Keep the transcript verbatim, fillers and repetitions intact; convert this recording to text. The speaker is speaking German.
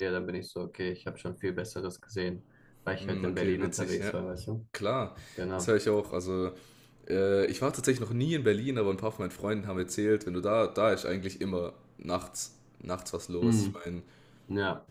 Ja, dann bin ich so, okay, ich habe schon viel Besseres gesehen, weil ich halt Hm, in okay, Berlin witzig, unterwegs ja. war, weißt du? Klar, das Genau. höre ich auch. Also, äh, ich war tatsächlich noch nie in Berlin, aber ein paar von meinen Freunden haben erzählt, wenn du da, da ist eigentlich immer nachts, nachts was los. Ich Hm. meine, Ja,